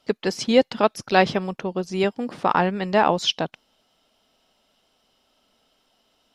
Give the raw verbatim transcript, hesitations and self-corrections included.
gibt es hier trotz gleicher Motorisierung vor allem in der Ausstattung.